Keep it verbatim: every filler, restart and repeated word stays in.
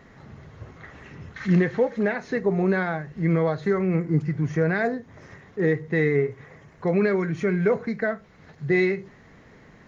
INEFOP nace como una innovación institucional, este, como una evolución lógica de